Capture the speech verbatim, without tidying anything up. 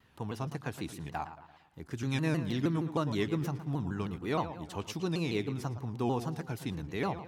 상품을 선택할 수 있습니다. 그 중에는 일금융권 예금 상품은 물론이고요. 저축은행의 예금 상품도 선택할 수 있는데요.